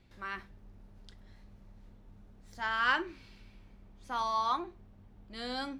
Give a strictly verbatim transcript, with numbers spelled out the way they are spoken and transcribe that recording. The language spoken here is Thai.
มาสามสองหนึ่ง